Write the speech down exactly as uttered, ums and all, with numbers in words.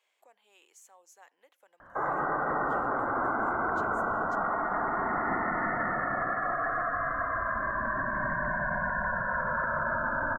Quan hệ sau rạn nứt vào năm ngoái khi hợp đồng tàu ngầm chỉ ra